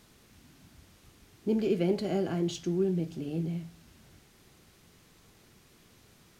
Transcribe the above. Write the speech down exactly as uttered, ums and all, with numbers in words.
Nimm dir eventuell einen Stuhl mit Lehne.